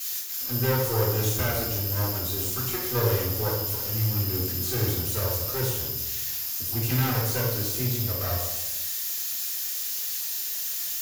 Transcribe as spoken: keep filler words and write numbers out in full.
And therefore, this passage in Romans is particularly important for anyone who considers himself a Christian. If we cannot accept his teaching about